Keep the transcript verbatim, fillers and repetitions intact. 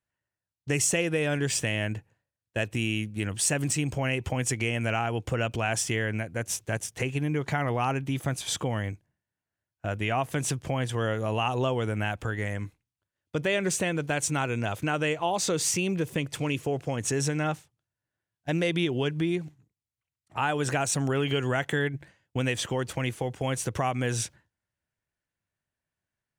They say they understand that the, you know, seventeen point eight points a game that Iowa put up last year, and that, that's that's taking into account a lot of defensive scoring. Uh, the offensive points were a lot lower than that per game. But they understand that that's not enough. Now, they also seem to think twenty-four points is enough, and maybe it would be. Iowa's got some really good record when they've scored twenty-four points. The problem is